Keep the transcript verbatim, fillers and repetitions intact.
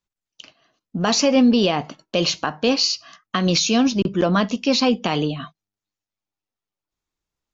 Va ser enviat pels papes a missions diplomàtiques a Itàlia.